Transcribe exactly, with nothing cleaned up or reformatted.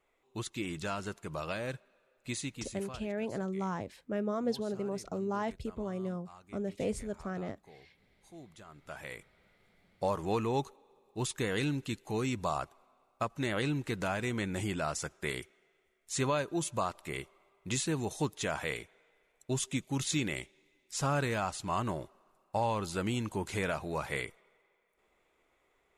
उसकी इजाजत के बगैर किसी की and caring and alive. My mom is one of the most alive people I know on the face of the planet. खूब जानता है और वो लोग उसके इल्म की कोई बात अपने इल्म के दायरे में नहीं ला सकते सिवाय उस बात के जिसे वो खुद चाहे। उसकी कुर्सी ने सारे आसमानों और जमीन को घेरा हुआ है।